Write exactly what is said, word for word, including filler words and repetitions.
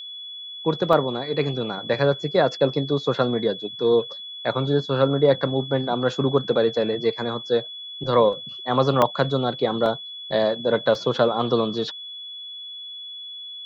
করতে পারবো না এটা কিন্তু না। দেখা যাচ্ছে কি আজকাল কিন্তু সোশ্যাল মিডিয়ার যুগ তো। এখন যদি সোশ্যাল মিডিয়া একটা মুভমেন্ট আমরা শুরু করতে পারি চাইলে, যেখানে হচ্ছে ধরো অ্যামাজন রক্ষার জন্য আর কি আমরা আহ, ধরো একটা সোশ্যাল আন্দোলন যে